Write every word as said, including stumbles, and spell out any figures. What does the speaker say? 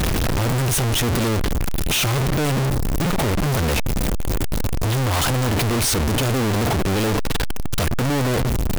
അവരുടെ സംശയത്തില് ഷാർപ്പ് ഒരു കുഴപ്പം തന്നെ. ഞാൻ വാഹനം ഓടിക്കുമ്പോൾ ശ്രദ്ധിക്കാതെ വരുന്ന കുട്ടികളെ തട്ടുന്നതിന്